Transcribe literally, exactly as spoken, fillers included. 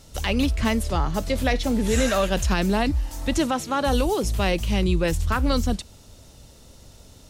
eigentlich keins war. Habt ihr vielleicht schon gesehen in eurer Timeline? Bitte, was war da los bei Kanye West? Fragen wir uns natürlich.